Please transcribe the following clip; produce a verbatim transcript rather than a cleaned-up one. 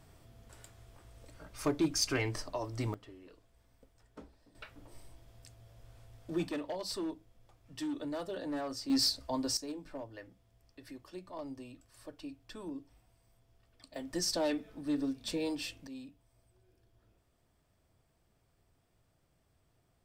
fatigue strength of the material. We can also do another analysis on the same problem. If you click on the fatigue tool, at this time we will change the